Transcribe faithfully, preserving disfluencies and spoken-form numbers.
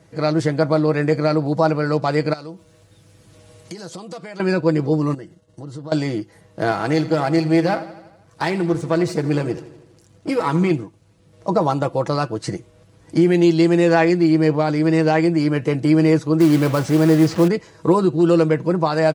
ఎకరాలు శంకర్పల్లిలో రెండు ఎకరాలు, భూపాలపల్లిలో పది ఎకరాలు, ఇలా సొంత పేర్ల మీద కొన్ని భూములు ఉన్నాయి. మున్సిపల్లి అనిల్ అనిల్ మీద, ఆయన మున్సిపల్లి షర్మిల మీద. ఇవి అమ్మిండ్రు. ఒక వంద కోట్ల దాకా వచ్చినాయి. ఈమె నీళ్ళు ఈమెనే తాగింది, ఈమె పాలు ఈమెనే తాగింది, ఈమె టెంట్ ఈమెనే వేసుకుంది, ఈమె బస్సు ఈమెనే తీసుకుంది, రోజు కూలోళ్ళం పెట్టుకుని పాదయాత్ర